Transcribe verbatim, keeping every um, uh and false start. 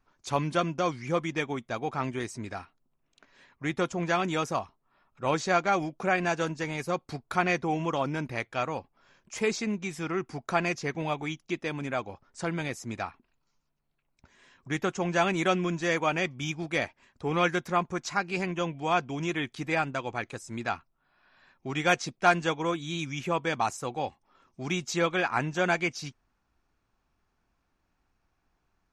점점 더 위협이 되고 있다고 강조했습니다. 리터 총장은 이어서 러시아가 우크라이나 전쟁에서 북한의 도움을 얻는 대가로 최신 기술을 북한에 제공하고 있기 때문이라고 설명했습니다. 리터 총장은 이런 문제에 관해 미국의 도널드 트럼프 차기 행정부와 논의를 기대한다고 밝혔습니다. 우리가 집단적으로 이 위협에 맞서고 우리 지역을 안전하게 지